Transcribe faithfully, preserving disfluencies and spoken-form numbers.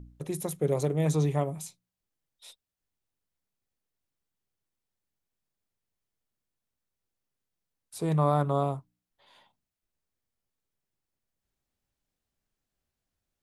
artistas, pero hacerme eso sí jamás. Sí, no da, no da.